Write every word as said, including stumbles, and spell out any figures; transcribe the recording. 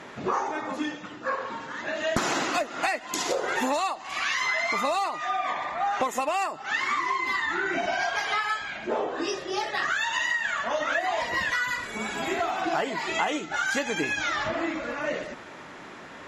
¡Ay, ay! ¡Por favor! ¡Por favor! ¡Por favor! Ahí, ahí, siéntate.